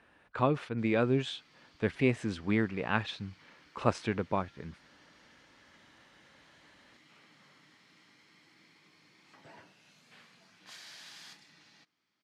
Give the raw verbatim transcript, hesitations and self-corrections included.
Cov and the others, their faces weirdly ashen, clustered about in